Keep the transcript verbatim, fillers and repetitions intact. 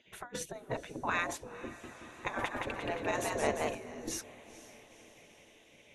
First thing that people ask me after doing an investment is,